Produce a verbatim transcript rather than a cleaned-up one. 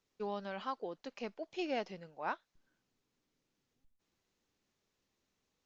지원을 하고 어떻게 뽑히게 되는 거야?